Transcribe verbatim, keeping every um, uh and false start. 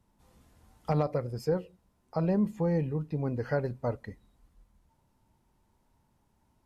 Al atardecer, Alem fue el último en dejar el parque.